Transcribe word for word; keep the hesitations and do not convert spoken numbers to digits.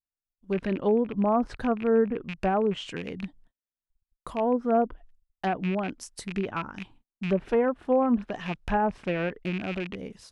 with an old moss-covered balustrade, calls up at once to the eye the fair forms that have passed there in other days.